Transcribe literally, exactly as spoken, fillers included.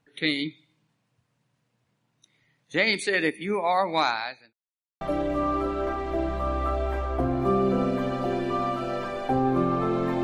thirteen. James said, if you are wise and